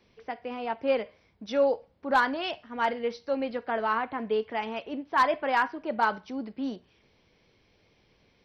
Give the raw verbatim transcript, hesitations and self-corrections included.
देख सकते हैं या फिर जो पुराने हमारे रिश्तों में जो कड़वाहट हम देख रहे हैं, इन सारे प्रयासों के बावजूद भी